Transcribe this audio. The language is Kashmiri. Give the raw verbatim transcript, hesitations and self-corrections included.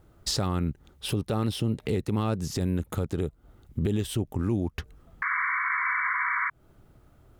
سان سلطان سُنٛد اعتماد زیننہٕ خٲطرٕ بھیلساہُک لوٗٹھ۔